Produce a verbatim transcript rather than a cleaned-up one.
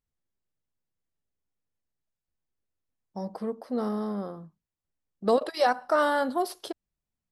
어, 그렇구나. 너도 약간 허스키